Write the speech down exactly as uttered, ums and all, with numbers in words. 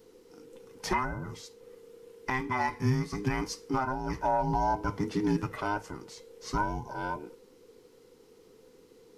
terrorists. And that is against not only our law, but the Geneva Conference. So, um,